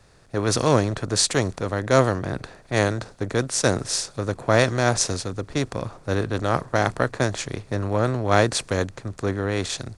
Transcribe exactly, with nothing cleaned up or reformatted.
It was owing to the strength of our government and the good sense of the quiet masses of the people that it did not wrap our country in one widespread conflagration.